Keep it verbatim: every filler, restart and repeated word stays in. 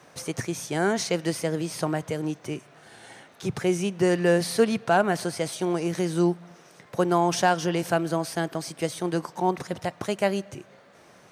obstétricien, chef de service en maternité, qui préside le Solipam, association et réseau prenant en charge les femmes enceintes en situation de grande pré- précarité.